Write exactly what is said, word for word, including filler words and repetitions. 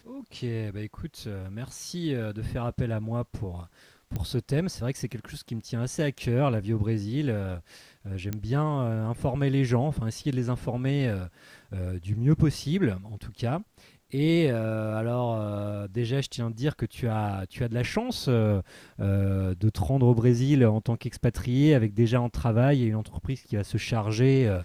Ok, bah écoute, euh, merci euh, de faire appel à moi pour, pour ce thème. C'est vrai que c'est quelque chose qui me tient assez à cœur, la vie au Brésil. Euh, euh, j'aime bien euh, informer les gens, enfin essayer de les informer euh, euh, du mieux possible, en tout cas. Et euh, alors, euh, déjà, je tiens à te dire que tu as, tu as de la chance euh, euh, de te rendre au Brésil en tant qu'expatrié, avec déjà un travail et une entreprise qui va se charger euh,